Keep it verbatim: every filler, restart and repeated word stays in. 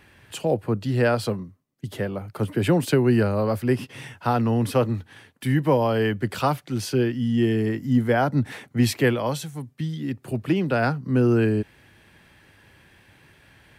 tror på de her, som vi kalder konspirationsteorier, og i hvert fald ikke har nogen sådan dybere bekræftelse i, i verden. Vi skal også forbi et problem, der er med